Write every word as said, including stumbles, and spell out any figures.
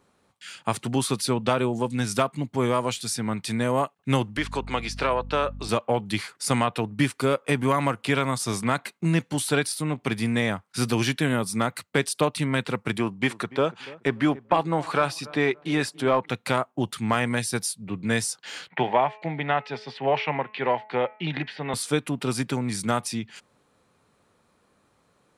Автобусът се ударил във внезапно появяваща се мантинела на отбивка от магистралата за отдих. Самата отбивка е била маркирана със знак непосредствено преди нея. Задължителният знак петстотин метра преди отбивката е бил паднал в храстите и е стоял така от май месец до днес. Това в комбинация с лоша маркировка и липса на светоотразителни знаци